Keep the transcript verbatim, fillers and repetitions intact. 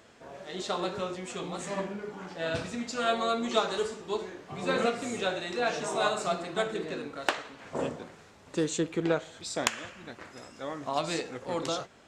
Yani inşallah kalıcı bir şey olmaz. Ee, bizim için önemli olan mücadele, futbol. Güzel, zevkli mücadeleydi. Her şey sahada saat. Tekrar tebrik ederim karşı takımı. Teşekkürler. Bir saniye, bir dakika. Devam edeceğiz. Abi orada